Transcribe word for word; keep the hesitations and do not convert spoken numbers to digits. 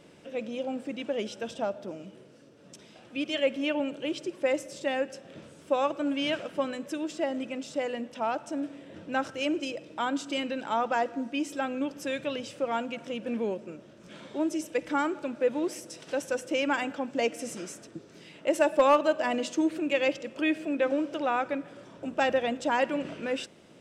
Regierung für die Berichterstattung. Wie die Regierung richtig feststellt, fordern wir von den zuständigen Stellen Taten, nachdem die anstehenden Arbeiten bislang nur zögerlich vorangetrieben wurden. Uns ist bekannt und bewusst, dass das Thema ein komplexes ist. Es erfordert eine stufengerechte Prüfung der Unterlagen und bei der Entscheidung möchten